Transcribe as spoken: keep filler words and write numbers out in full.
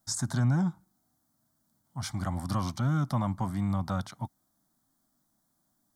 z cytryny, osiem gramów drożdży, to nam powinno dać